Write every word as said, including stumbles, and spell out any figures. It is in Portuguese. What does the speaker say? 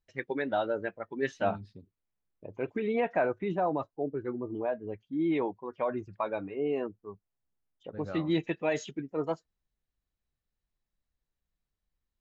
recomendadas, né, para começar. Sim, sim. É tranquilinha, cara. Eu fiz já umas compras de algumas moedas aqui, eu coloquei ordens de pagamento, já consegui Legal. efetuar esse tipo de transação.